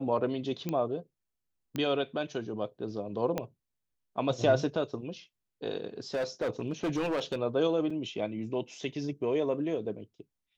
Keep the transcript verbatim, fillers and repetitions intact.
Muharrem İnce kim abi? Bir öğretmen çocuğu baktığı zaman, doğru mu? Ama Hı hı. siyasete atılmış. E, siyasete atılmış ve Cumhurbaşkanı adayı olabilmiş. Yani yüzde otuz sekizlik bir oy alabiliyor demek ki.